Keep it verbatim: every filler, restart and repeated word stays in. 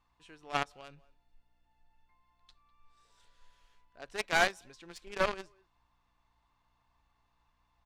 Here's the last one. That's it, guys. Mister Mosquito is